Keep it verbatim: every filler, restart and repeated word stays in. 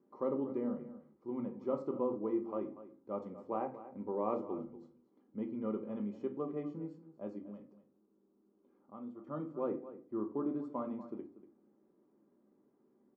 Incredible daring, flew in at just above wave height, dodging flak and barrage balloons, making note of enemy ship locations as he went. On his return flight, he reported his findings to the